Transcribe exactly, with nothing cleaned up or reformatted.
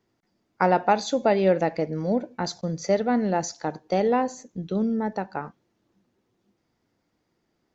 A la part superior d'aquest mur es conserven les cartel·les d'un matacà.